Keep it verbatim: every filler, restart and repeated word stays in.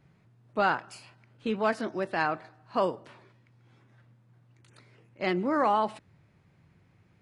But he wasn't without hope. And we're all